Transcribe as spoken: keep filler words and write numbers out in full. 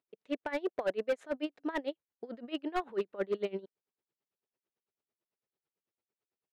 ଏଥିପାଇଁ ପରିବେଶବିତ୍ ମାନେ ଉଦ୍ବିଗ୍ନ ହୋଇପଡ଼ିଲେଣି।